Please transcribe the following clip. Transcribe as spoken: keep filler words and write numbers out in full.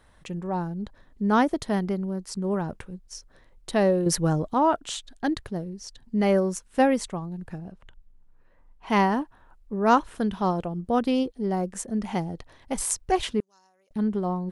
and round, neither turned inwards nor outwards, toes well arched and closed, nails very strong and curved. Hair rough and hard on body, legs and head, especially wiry and long